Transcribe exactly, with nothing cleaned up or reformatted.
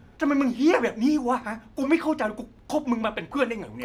ทำไมมึงเหี้ยแบบนี้วะฮะกูไม่เข้าใจกูคบมึงมาเป็นเพื่อนได้ไงเนี่ย